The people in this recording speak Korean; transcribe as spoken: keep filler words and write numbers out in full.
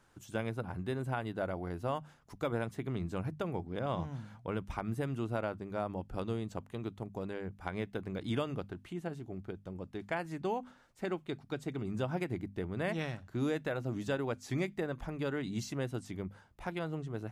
주장해서는 안 되는 사안이다라고 해서 국가 배상 책임을 인정을 했던 거고요. 음. 원래 밤샘 조사라든가 뭐 변호인 접견 교통권을 방해했다든가 이런 것들 피의사실 공표했던 것들까지도 새롭게 국가 책임을 인정하게 되기 때문에 예. 그에 따라서 위자료가 증액되는 판결을 이 심에서 지금 파기환송심에서